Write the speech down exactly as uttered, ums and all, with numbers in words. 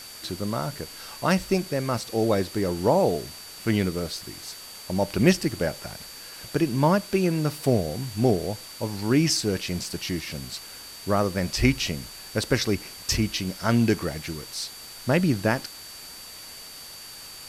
to the market. I think there must always be a role for universities. I'm optimistic about that. But it might be in the form more of research institutions rather than teaching, especially teaching undergraduates. Maybe that